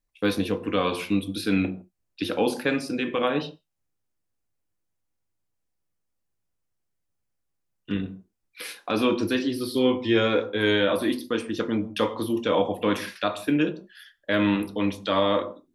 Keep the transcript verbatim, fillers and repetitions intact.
Ich weiß nicht, ob du da schon so ein bisschen dich auskennst in dem Bereich. Hm. Also tatsächlich ist es so, wir, äh, also ich zum Beispiel, ich habe mir einen Job gesucht, der auch auf Deutsch stattfindet. Ähm, und da